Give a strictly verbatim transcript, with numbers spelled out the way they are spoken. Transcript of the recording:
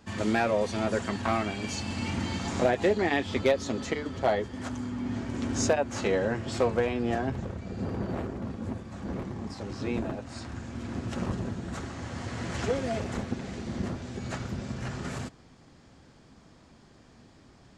the metals and other components. But I did manage to get some tube type sets here, Sylvania and some Zeniths.